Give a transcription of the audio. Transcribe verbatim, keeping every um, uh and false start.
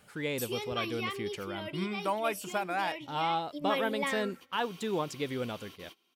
creative with what I do in the future, Rem. Mm, don't like the sound of that. Uh, but Remington, I do want to give you another gift.